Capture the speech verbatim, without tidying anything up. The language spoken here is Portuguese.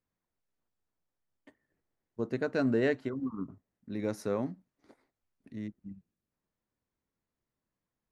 Vou ter que atender aqui uma ligação e